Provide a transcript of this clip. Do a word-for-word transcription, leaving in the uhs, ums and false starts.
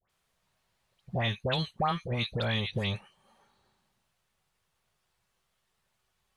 And don't bump into anything.